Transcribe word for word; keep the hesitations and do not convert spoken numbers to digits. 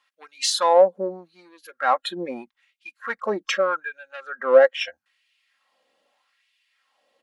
When he saw whom he was about to meet, he quickly turned in another direction.